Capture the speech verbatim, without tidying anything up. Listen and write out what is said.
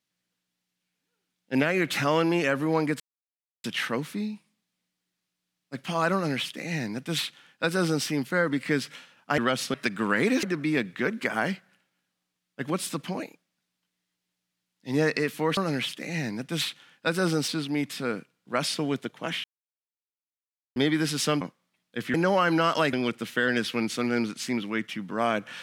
And now you're telling me everyone gets a trophy? Like, Paul, I don't understand. That, this, that doesn't seem fair because I wrestle the greatest to be a good guy. Like, what's the point? And yet it forces me to understand that this that doesn't force me to wrestle with the question. Maybe this is some, if you know I'm not like with the fairness when sometimes it seems way too broad,